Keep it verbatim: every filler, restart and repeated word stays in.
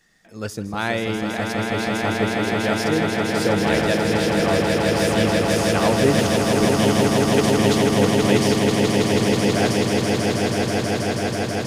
Listen, my expectations have been adjusted, so my definition of salvage is to finish the fourth place.